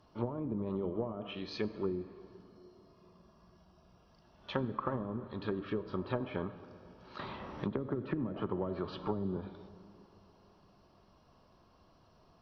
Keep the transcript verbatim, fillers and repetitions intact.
Wind the manual watch, you simply turn the crank until you feel some tension, and don't go too much, otherwise you'll sprain the